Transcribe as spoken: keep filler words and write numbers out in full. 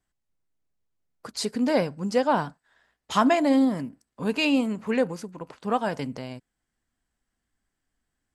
그치. 근데 문제가 밤에는 외계인 본래 모습으로 돌아가야 된대.